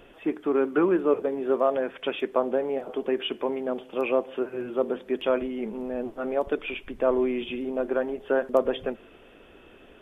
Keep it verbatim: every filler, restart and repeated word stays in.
które były zorganizowane w czasie pandemii, a tutaj przypominam, strażacy zabezpieczali namioty przy szpitalu, jeździli na granicę badać ten